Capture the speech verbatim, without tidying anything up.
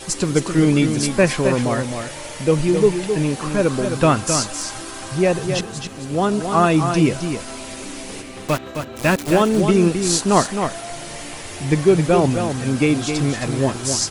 Most of the crew needs a special remark, though he looked an incredible dunce. He had just one idea, but that one being Snark. The good bellman engaged him at once.